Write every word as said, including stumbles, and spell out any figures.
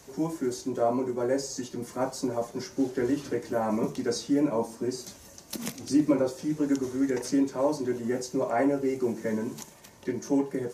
Kurfürstendame und überlässt sich dem fratzenhaften Spuk der Lichtreklame, die das Hirn auffrisst, sieht man das fiebrige Gewühl der Zehntausende, die jetzt nur eine Regung kennen, den Tod